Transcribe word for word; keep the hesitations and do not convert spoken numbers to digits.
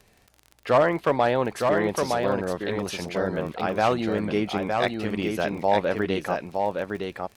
Drawing from my own experience as a learner of English and German, I value engaging activities that involve everyday that involve everyday